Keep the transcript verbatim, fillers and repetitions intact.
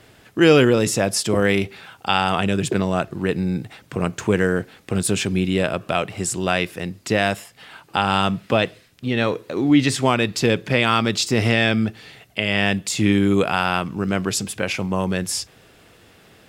Really, really sad story. Uh, I know there's been a lot written, put on Twitter, put on social media about his life and death. Um, but, you know, we just wanted to pay homage to him and to um, remember some special moments.